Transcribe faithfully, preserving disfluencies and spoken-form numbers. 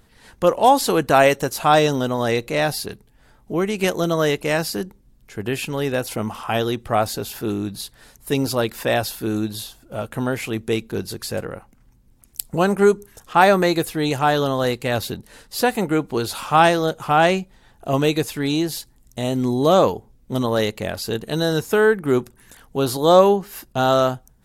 but also a diet that's high in linoleic acid. Where do you get linoleic acid? Traditionally, that's from highly processed foods, things like fast foods, uh, commercially baked goods, et cetera. One group, high omega three, high linoleic acid. Second group was high, high omega threes and low linoleic acid. And then the third group was low uh,